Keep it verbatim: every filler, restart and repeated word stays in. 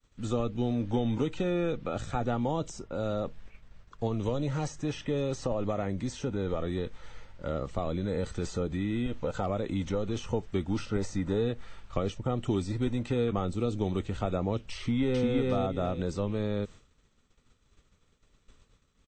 زادبوم گمرک خدمات عنوانی هستش که سوال برانگیز شده برای فعالین اقتصادی. خبر ایجادش خب به گوش رسیده. خواهش میکنم توضیح بدین که منظور از گمرک خدمات چیه, چیه؟ و در نظام